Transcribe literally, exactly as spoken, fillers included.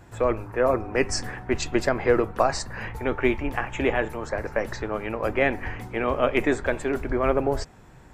It's all, they're all myths which which I'm here to bust. You know, creatine actually has no side effects. You know, you know, again, you know, uh, it is considered to be one of the most